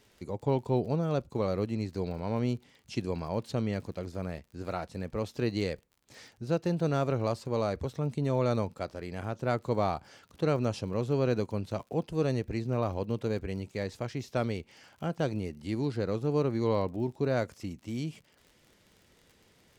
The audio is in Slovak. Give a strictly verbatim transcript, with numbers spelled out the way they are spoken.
okolkov onálepkovala rodiny s dvoma mamami či dvoma otcami ako tzv. Zvrátené prostredie. Za tento návrh hlasovala aj poslankyňa Oľano Katarína Hatráková, ktorá v našom rozhovore dokonca otvorene priznala hodnotové prieniky aj s fašistami. A tak nie divu, že rozhovor vyvolal búrku reakcií tých,